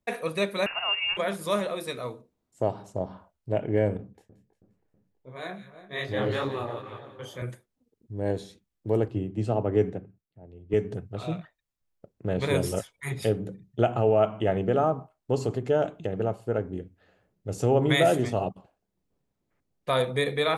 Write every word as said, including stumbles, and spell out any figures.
قلت لك في الاخر ما بقاش ظاهر قوي زي الاول. صح صح، لا جامد. تمام ماشي يا عم، ماشي. يلا خش انت. ماشي، بقول لك ايه، دي صعبة جدا يعني جدا، ماشي. آه، ماشي ربنا يلا. يستر ماشي. ابدأ. لا هو يعني بيلعب، بص هو كده كده يعني بيلعب في فرقة كبيرة، بس هو مين بقى، ماشي دي ماشي. صعبة. طيب بي- بيلعب